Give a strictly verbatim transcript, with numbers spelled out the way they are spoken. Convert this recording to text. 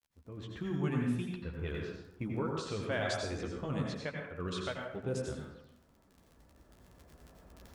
With those two wooden feet of his, he worked so fast that his opponents kept at a respectful distance.